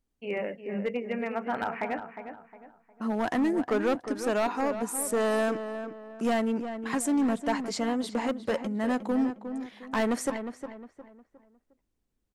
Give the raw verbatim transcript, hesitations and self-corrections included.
تنزلي جيم مثلا او حاجه؟ هو انا جربت بصراحة، بس آه، يعني حاسة اني مرتحتش. انا مش بحب ان انا اكون على نفس